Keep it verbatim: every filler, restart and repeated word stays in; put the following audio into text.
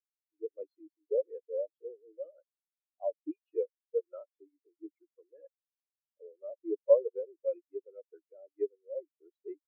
get my C C W? I said, absolutely not. I'll teach you, but not so you can get your permit. I will not be a part of anybody giving up their God-given right for a state